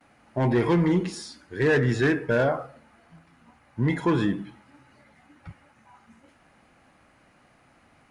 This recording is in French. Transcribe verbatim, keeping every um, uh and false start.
En des remixes réalisés par Microzyp.